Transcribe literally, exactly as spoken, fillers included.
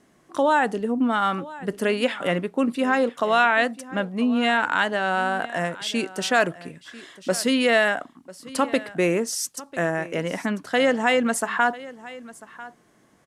قواعد اللي هم بتريح، يعني بيكون في هاي القواعد مبنية على شيء تشاركي، بس هي topic based. يعني إحنا نتخيل هاي المساحات